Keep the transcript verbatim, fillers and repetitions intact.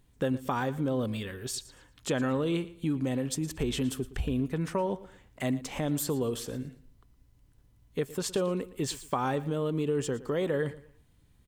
than five millimeters. Generally, you manage these patients with pain control and tamsulosin. If the stone is five millimeters or greater,